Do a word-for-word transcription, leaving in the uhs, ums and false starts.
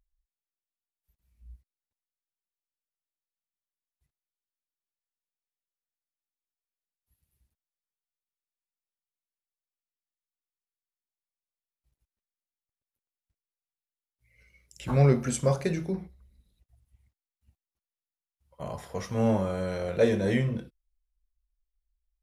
Qui m'ont le plus marqué du coup? Alors franchement, euh, là il y en a une.